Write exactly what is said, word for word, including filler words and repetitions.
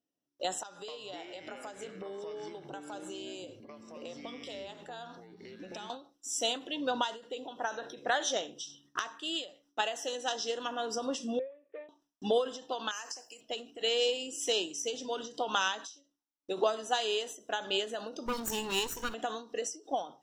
Essa aveia é para fazer bolo, para fazer é, panqueca. Então, sempre meu marido tem comprado aqui pra gente. Aqui, parece um exagero, mas nós usamos muito molho de tomate. Aqui tem três, seis, seis molhos de tomate. Eu gosto de usar esse para mesa, é muito bonzinho esse, também tá num preço em conta.